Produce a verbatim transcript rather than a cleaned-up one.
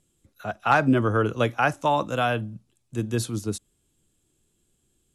I, I've never heard of it. Like, I thought that I that this was the